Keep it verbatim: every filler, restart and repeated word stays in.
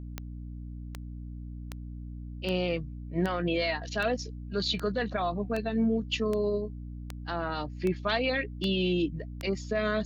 Eh, no, ni idea. ¿Sabes? Los chicos del trabajo juegan mucho a Free Fire y esa